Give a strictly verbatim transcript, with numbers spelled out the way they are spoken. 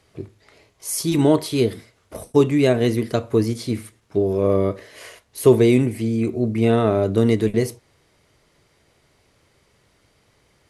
Si mentir produit un résultat positif pour euh, sauver une vie ou bien euh, donner de l'espoir,